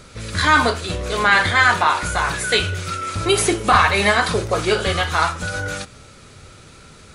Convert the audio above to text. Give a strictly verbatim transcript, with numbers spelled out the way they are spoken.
ค่าหมึกอีกประมาณห้าบาทสามสิบนี่สิบบาทเองนะคะถูกกว่าเยอะเลยนะคะ